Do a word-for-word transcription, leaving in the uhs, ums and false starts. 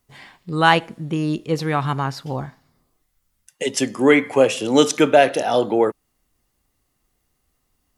like the Israel-Hamas war? It's a great question. Let's go back to Al Gore.